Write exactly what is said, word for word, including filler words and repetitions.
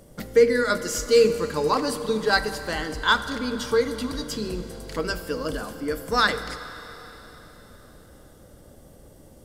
A figure of disdain for Columbus Blue Jackets fans after being traded to the team from the Philadelphia Flyers.